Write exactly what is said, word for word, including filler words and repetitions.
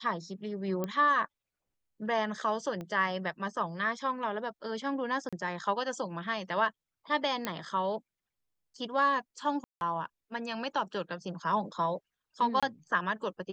ถ่ายคลิปรีวิว ถ้าแบรนด์เขาสนใจแบบมาส่องหน้าช่องเรา แล้วแบบ เออ ช่องดูน่าสนใจ เขาก็จะส่งมาให้ แต่ว่าถ้าแบรนด์ไหนเขาคิดว่าช่องของเราอะ มันยังไม่ตอบโจทย์กับสินค้าของเขา เขอืาก็ม สามารถกดปฏิ